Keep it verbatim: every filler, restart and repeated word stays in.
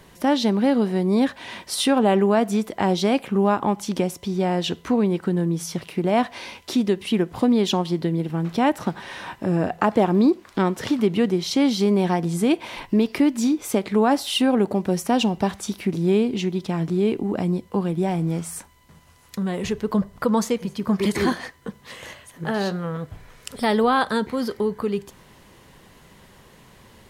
Ça, j'aimerais revenir sur la loi dite AGEC, loi anti-gaspillage pour une économie circulaire, qui depuis le premier janvier deux mille vingt-quatre euh, a permis un tri des biodéchets généralisé. Mais que dit cette loi sur le compostage en particulier, Julie Carlier ou Agn- Aurélia Agnès ? Je peux com- commencer puis tu compléteras. euh, la loi impose aux collectivités